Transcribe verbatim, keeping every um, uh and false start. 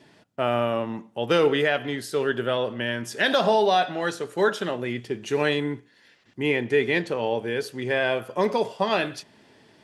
Um, although we have new silver developments and a whole lot more. So fortunately, to join me and dig into all this, we have Uncle Hunt.